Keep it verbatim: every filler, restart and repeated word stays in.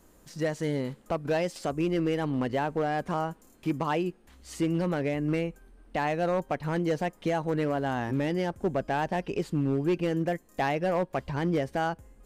जैसे हैं। तब गाइस सभी ने मेरा मजाक उड़ाया था कि भाई सिंघम अगेन में टाइगर और पठान जैसा क्या होने वाला है। मैंने आपको बताया था कि इस मूवी के अंदर टाइगर और पठान जैसा